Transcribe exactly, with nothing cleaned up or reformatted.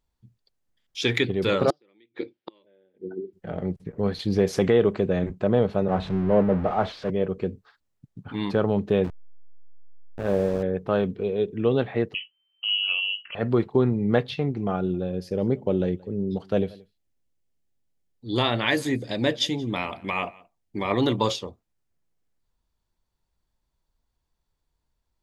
شركه آه، كليوباترا. سيراميك. يعني مش زي السجاير وكده يعني، تمام يا فندم، عشان هو ما تبقعش سجاير وكده. امم اختيار ممتاز. آه طيب، آه، لون الحيط تحبه يكون ماتشنج مع السيراميك ولا يكون مختلف؟ لا، انا عايزه يبقى ماتشنج مع مع مع لون البشره.